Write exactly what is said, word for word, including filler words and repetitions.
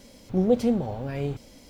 มึงไม่ใช่หมอไง